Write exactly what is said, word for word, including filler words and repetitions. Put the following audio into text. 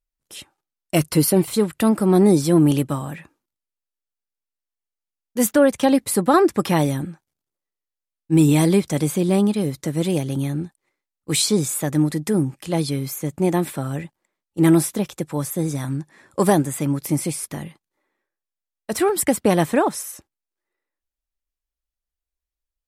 tusen fjorton komma nio millibar. Det står ett kalypsoband på kajen. Mia lutade sig längre ut över relingen och kisade mot det dunkla ljuset nedanför innan hon sträckte på sig igen och vände sig mot sin syster. Jag tror de ska spela för oss.